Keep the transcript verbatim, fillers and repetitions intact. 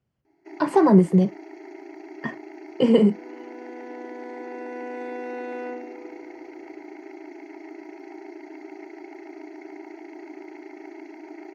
あ、そうなんですね。あ。